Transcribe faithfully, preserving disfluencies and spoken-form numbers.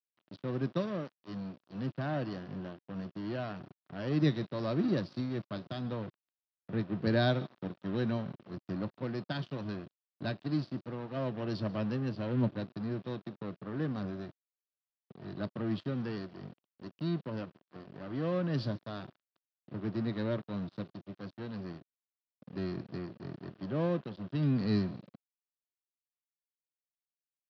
y sobre todo en, en esta área, en la conectividad aérea, que todavía sigue faltando recuperar, porque bueno, este, los coletazos de la crisis provocada por esa pandemia sabemos que ha tenido todo tipo de problemas, desde eh, la provisión de, de, de equipos, de, de, de aviones, hasta lo que tiene que ver con certificaciones de, de, de, de, de pilotos, en fin. Eh,